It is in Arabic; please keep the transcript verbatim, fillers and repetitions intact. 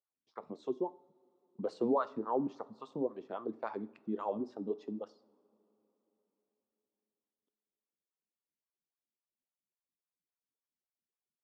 مش تخصصه، بس هو عشان هو مش تخصصه هو مش هيعمل فيها حاجات كتير، هو عامل سندوتشات بس.